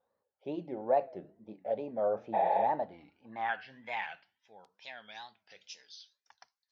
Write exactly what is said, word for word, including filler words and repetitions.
He directed the Eddie Murphy dramedy "Imagine That" for Paramount Pictures.